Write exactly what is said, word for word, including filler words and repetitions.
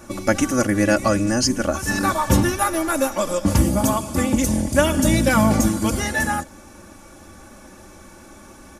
Paquito de Rivera o Ignasi Terraza.